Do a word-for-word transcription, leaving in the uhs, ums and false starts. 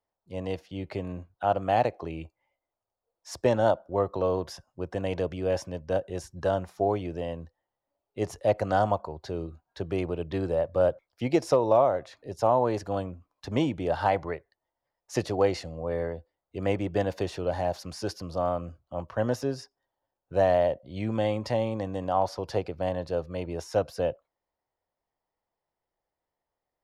And if you can automatically spin up workloads within A W S and it do, it's done for you, then it's economical to to be able to do that. But if you get so large, it's always going to me be a hybrid situation where it may be beneficial to have some systems on on premises that you maintain, and then also take advantage of maybe a subset